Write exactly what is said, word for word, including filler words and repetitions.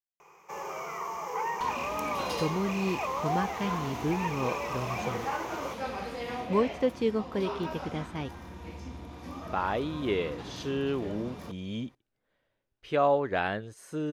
共に細かに文を論じる。もう一度中国語で聞いてください。白也诗无疑，飘然思